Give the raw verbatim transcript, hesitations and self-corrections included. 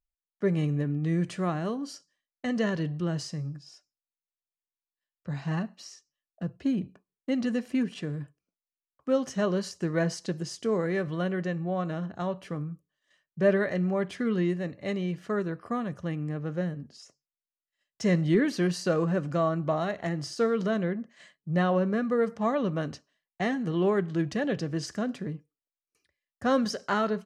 bringing them new trials and added blessings. Perhaps a peep into the future will tell us the rest of the story of Leonard and Wanna Outram, better and more truly than any further chronicling of events. Ten years or so have gone by, and Sir Leonard, now a member of Parliament and the Lord Lieutenant of his country, comes out of